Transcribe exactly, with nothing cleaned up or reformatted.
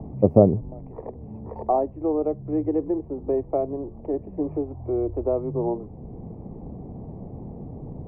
Efendim? Acil olarak buraya gelebilir misiniz? Beyefendinin kelepçesini çözüp e, tedavi uygulamamız.